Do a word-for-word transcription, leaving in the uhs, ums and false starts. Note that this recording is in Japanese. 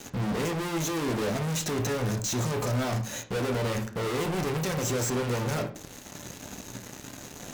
うん、エーブイ 女優であんな人いたような、違うかな。いやでもね、エーブイ で見たような気がするんだよな。